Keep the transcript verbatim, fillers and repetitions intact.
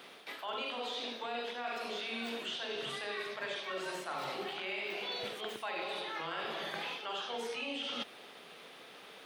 Ao nível dos cinco anos já atingiu os cem por cento de pré-escolarização, o que é um feito, não é? Nós conseguimos